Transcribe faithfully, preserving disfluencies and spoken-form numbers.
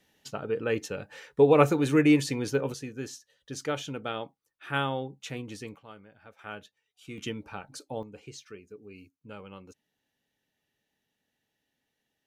that a bit later. But what I thought was really interesting was that obviously this discussion about how changes in climate have had huge impacts on the history that we know and understand.